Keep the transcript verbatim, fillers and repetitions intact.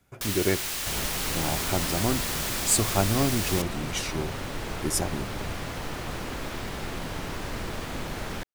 می‌گرفت و همزمان سخنان جادویش رو به زمین